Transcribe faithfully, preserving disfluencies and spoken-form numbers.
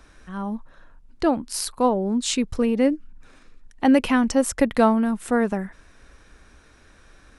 "Al, don't scold," she pleaded, and the Countess could go no further.